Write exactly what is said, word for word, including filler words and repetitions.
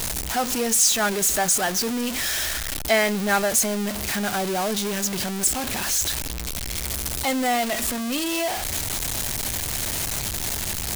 healthiest, strongest, best lives with me. And now that same kind of ideology has become this podcast. And then for me,